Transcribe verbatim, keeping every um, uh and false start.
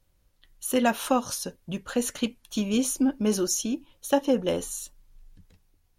C'est la force du prescriptivisme mais aussi sa faiblesse.